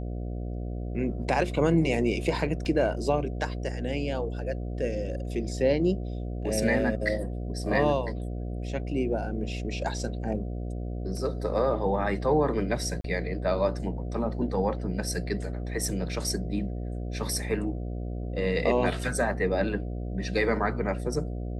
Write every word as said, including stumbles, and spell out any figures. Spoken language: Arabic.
انت عارف كمان يعني في حاجات كده ظهرت تحت عينيا وحاجات آه، في لساني. واسنانك اه آه، واسنانك شكلي بقى مش مش احسن حاجة. بالظبط. اه هو هيطور من نفسك، يعني انت وقت ما تبطلها هتكون طورت من نفسك جدا، هتحس انك شخص جديد، شخص حلو. آه اه النرفزه هتبقى اقل، مش جايبه معاك بنرفزه.